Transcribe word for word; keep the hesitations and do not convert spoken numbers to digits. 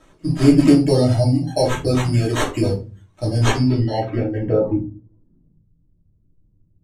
They began to hum of bells near his club, commencing the knock ending derby.